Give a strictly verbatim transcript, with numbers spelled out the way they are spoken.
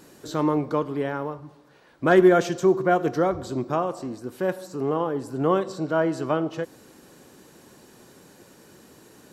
some ungodly hour. Maybe I should talk about the drugs and parties, the thefts and lies, the nights and days of unchecked